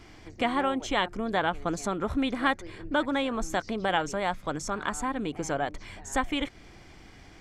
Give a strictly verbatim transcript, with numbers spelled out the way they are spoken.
که هر آنچه اکنون در افغانستان رخ می‌دهد به گونه مستقیم بر اوضاع افغانستان اثر می‌گذارد. سفیر